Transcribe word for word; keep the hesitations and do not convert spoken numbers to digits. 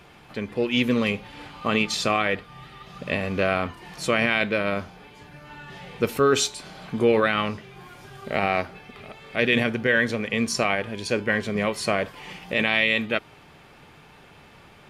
and pull evenly on each side. And uh, so I had uh, the first go around, uh, I didn't have the bearings on the inside, I just had the bearings on the outside, and I ended up